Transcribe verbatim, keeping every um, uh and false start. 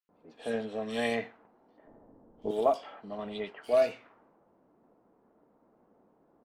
Turns on there, all up, ninety each way.